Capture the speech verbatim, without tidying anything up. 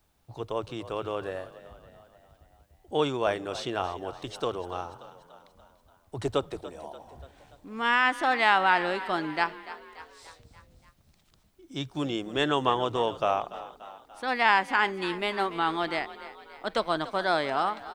ここときいとどでお祝いの品を持ってきとるが受け取ってくれよ。まあそりゃ悪いこんだ。幾人目の孫どうか。そりゃ三人目の孫で男の子どうよ。